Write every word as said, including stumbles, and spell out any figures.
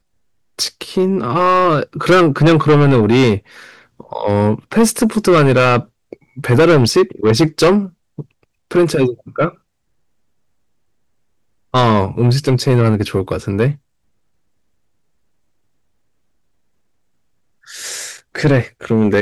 치킨? 아, 그냥, 그냥 그러면은 우리, 어, 패스트푸드가 아니라 배달 음식? 외식점? 프랜차이즈니까? 어, 음식점 체인을 하는 게 좋을 것 같은데? 그래, 그러면